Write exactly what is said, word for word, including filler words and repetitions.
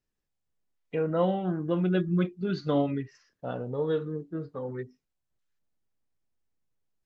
Eu não, não me lembro muito dos nomes, cara. Não lembro muito dos nomes.